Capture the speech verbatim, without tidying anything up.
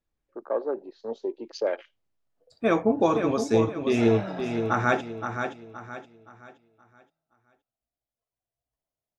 por causa disso. Não sei, o que, que você acha? É, eu concordo é, eu com você, concordo com você, porque a rádio, a rádio, a rádio, a rádio, a rádio, a rádio